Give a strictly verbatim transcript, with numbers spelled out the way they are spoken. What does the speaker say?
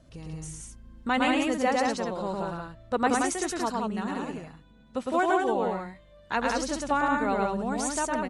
Guess. My name is Nadezhda Volkova, but my sisters called me Nadia. Before the war, I was just a farm girl with more stubbornness